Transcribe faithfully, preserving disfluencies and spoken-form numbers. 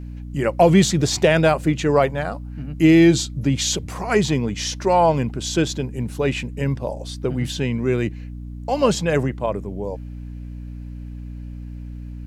You know, obviously the standout feature right now mm-hmm. is the surprisingly strong and persistent inflation impulse that mm-hmm. we've seen really almost in every part of the world.